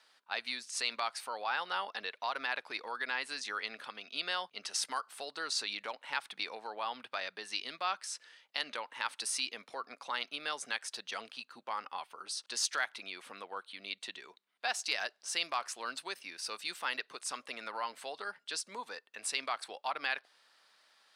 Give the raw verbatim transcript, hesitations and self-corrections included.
I've used SaneBox for a while now, and it automatically organizes your incoming email into smart folders so you don't have to be overwhelmed by a busy inbox and don't have to see important client emails next to junky coupon offers, distracting you from the work you need to do. Best yet, SaneBox learns with you, so if you find it put something in the wrong folder, just move it, and SaneBox will automatically